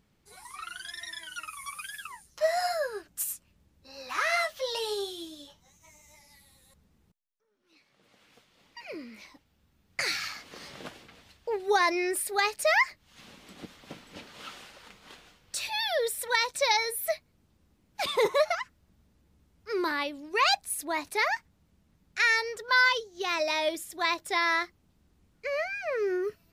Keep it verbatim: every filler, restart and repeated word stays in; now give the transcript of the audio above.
Boots! Lovely! Hmm. One sweater. Two sweaters. My red sweater and my yellow sweater. Mmm,